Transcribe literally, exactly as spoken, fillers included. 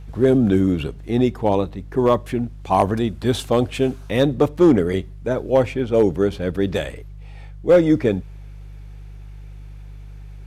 Grim news of inequality, corruption, poverty, dysfunction, and buffoonery that washes over us every day. Well, you can